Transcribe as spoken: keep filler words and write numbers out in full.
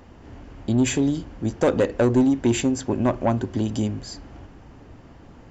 initially we thought that elderly patients would not want to play games